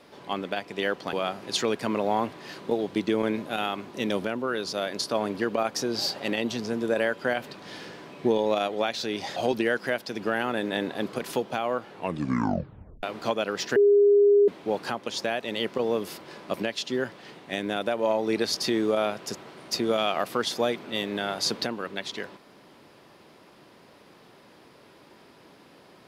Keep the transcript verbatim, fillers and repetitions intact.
on the back of the airplane. Uh, it's really coming along. What we'll be doing um, in November is uh, installing gearboxes and engines into that aircraft. We'll, uh, we'll actually hold the aircraft to the ground and, and, and put full power onto the uh, we call that a restrict. We'll accomplish that in April of, of next year, and uh, that will all lead us to, uh, to, to uh, our first flight in uh, September of next year.